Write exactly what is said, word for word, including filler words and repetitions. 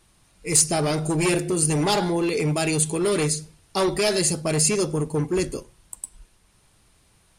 Estaban cubiertos de mármol en varios colores, aunque ha desaparecido por completo.